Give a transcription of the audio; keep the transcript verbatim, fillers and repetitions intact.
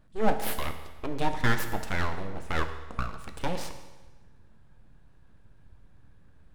You accept and get hospitality without qualification.